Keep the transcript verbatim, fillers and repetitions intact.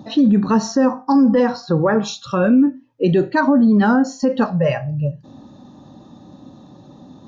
Fille du brasseur Anders Wahlström et de Carolina Zetterberg.